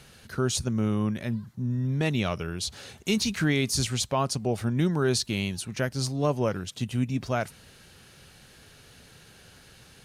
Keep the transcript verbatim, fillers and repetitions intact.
Curse of the Moon, and many others. Inti Creates is responsible for numerous games which act as love letters to two D platforms.